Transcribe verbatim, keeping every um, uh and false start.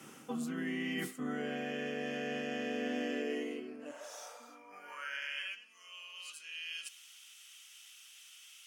refrain.